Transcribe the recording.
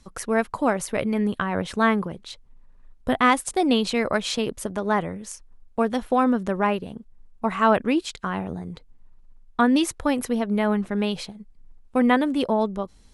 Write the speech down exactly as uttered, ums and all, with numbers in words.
books were of course written in the Irish language, but as to the nature or shapes of the letters, or the form of the writing, or how it reached Ireland, on these points we have no information, for none of the old books